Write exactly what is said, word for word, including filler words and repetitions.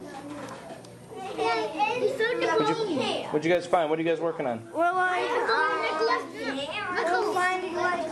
What'd you, what'd you guys find? What are you guys working on? We're like, um, we're finding like